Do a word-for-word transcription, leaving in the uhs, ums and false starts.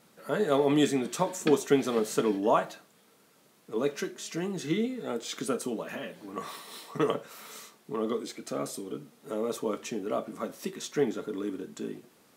Okay, I'm using the top four strings on a set of light electric strings here, uh, just because that's all I had when I, when I, when I got this guitar sorted. Uh, that's why I've tuned it up. If I had thicker strings, I could leave it at D.